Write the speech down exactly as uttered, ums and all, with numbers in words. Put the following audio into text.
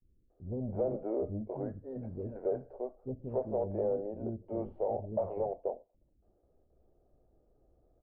vingt-deux rue Yves Sylvestre, soixante et un mille deux cents Argentan.